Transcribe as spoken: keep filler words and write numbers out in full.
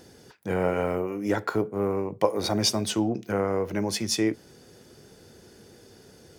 jak zaměstnanců v nemocnici.